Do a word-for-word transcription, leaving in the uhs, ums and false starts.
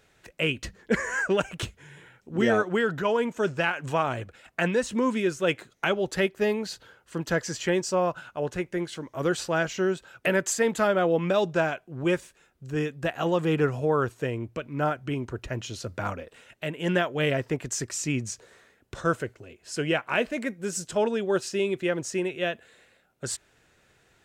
eight. Like we're, yeah. we're going for that vibe. And this movie is like, I will take things from Texas Chainsaw. I will take things from other slashers. And at the same time, I will meld that with the, the elevated horror thing, but not being pretentious about it. And in that way, I think it succeeds perfectly. So yeah, I think it, this is totally worth seeing if you haven't seen it yet.